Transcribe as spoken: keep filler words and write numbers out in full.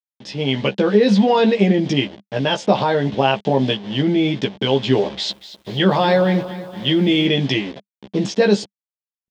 team, but there is one in Indeed, and that's the hiring platform that you need to build yours. When you're hiring, you need Indeed. Instead of